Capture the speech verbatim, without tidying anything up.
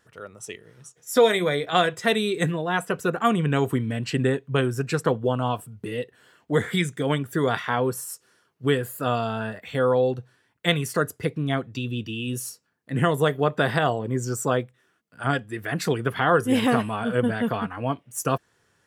in the series. So anyway, uh, Teddy in the last episode, I don't even know if we mentioned it, but it was just a one-off bit where he's going through a house with uh, Harold and he starts picking out D V Ds and Harold's like, what the hell? And he's just like, uh, eventually the power's going to yeah. come on, back on. I want stuff.